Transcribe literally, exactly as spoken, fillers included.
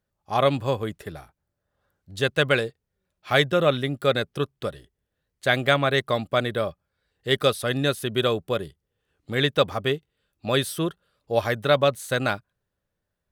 ଆରମ୍ଭ ହୋଇଥିଲା, ଯେତେବେଳେ ହାଇଦର୍ ଅଲ୍ଲୀଙ୍କ ନେତୃତ୍ୱରେ ଚାଙ୍ଗାମାରେ କମ୍ପାନୀର ଏକ ସୈନ୍ୟଶିବିର ଉପରେ ମିଳିତ ଭାବେ ମୈଶୂର ଓ ହାଇଦ୍ରାବାଦ ସେନା